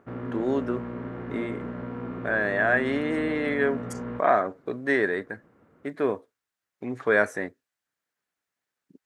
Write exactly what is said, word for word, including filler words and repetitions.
tudo. E é, aí eu, pá, tô de direita. E tu? Como foi assim?